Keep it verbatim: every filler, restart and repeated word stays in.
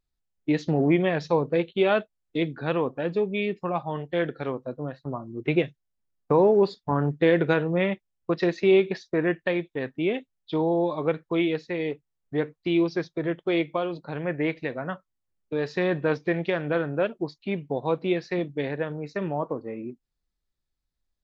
इस मूवी में ऐसा होता है कि यार एक घर होता है जो कि थोड़ा हॉन्टेड घर होता है, तुम ऐसे मान लो, ठीक है। तो उस हॉन्टेड घर में कुछ ऐसी एक स्पिरिट टाइप रहती है, जो अगर कोई ऐसे व्यक्ति उस स्पिरिट को एक बार उस घर में देख लेगा ना, तो ऐसे दस दिन के अंदर अंदर उसकी बहुत ही ऐसे बेरहमी से मौत हो जाएगी।